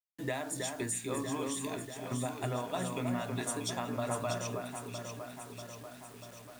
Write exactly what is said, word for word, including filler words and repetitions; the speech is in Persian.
درسش بسیار رشد کرد و علاقه‌اش به مدرسه چند برابر شد.